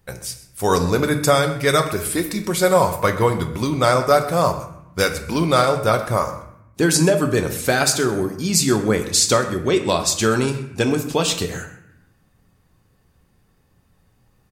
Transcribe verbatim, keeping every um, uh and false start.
For a limited time, get up to fifty percent off by going to Blue Nile dot com. That's Blue Nile dot com. There's never been a faster or easier way to start your weight loss journey than with PlushCare.